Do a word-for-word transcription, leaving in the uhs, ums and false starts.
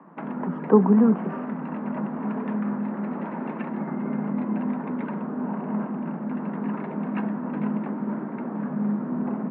Ты что глючишь?